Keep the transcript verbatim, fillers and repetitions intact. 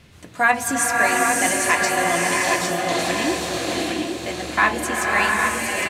The privacy screen that attaches along the edge of the opening, then the privacy screen